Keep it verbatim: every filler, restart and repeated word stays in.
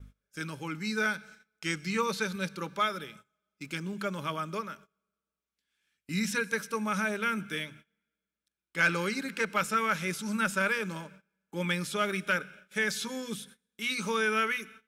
Se nos olvida que Dios es nuestro Padre y que nunca nos abandona. Y dice el texto más adelante que al oír que pasaba Jesús Nazareno, comenzó a gritar: Jesús, hijo de David,